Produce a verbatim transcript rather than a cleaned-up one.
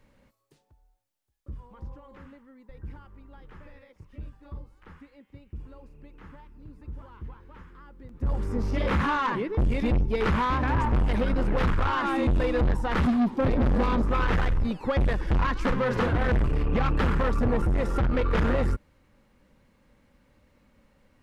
My strong delivery, they copy like FedEx Kinkos. Didn't think flow spit crack music. Why? I've been dope since yay high. Get it? Get it? Yay high. The haters wait by. See later unless I see you famous. Rhymes line like the equator. I traverse the earth. Y'all conversing this, this, I make a list.